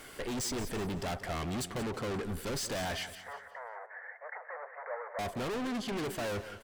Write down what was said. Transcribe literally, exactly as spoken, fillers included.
A C Infinity dot com. Use promo code THESTASH off not only the humidifier,